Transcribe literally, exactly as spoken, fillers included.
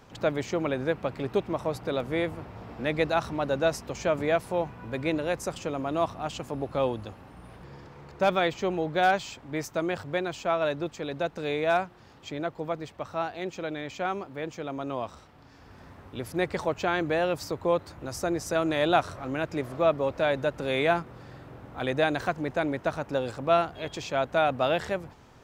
כתב אישום על ידי פרקליטות מחוז תל אביב נגד אחמד הדס, תושב יפו, בגין רצח של המנוח אשרף אבו קאוד. כתב האישום הוגש בהסתמך בין השאר על עדות של עדת ראייה, שהינה קרובת משפחה הן של הנאשם והן של המנוח. לפני כחודשיים בערב סוכות נשא ניסיון נאלח על מנת לפגוע באותה עדת ראייה על ידי הנחת מטען מתחת לרכבה עת ששהתה ברכב.